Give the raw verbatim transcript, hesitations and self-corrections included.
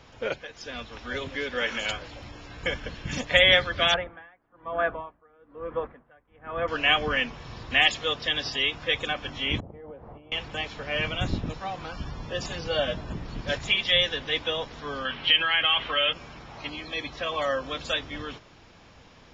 That sounds real good right now. Hey everybody, Max from Moab Off-Road, Louisville, Kentucky. However, now we're in Nashville, Tennessee, picking up a Jeep here with Ian. Thanks for having us. No problem, man. This is a, a T J that they built for GenRide Off-Road. Can you maybe tell our website viewers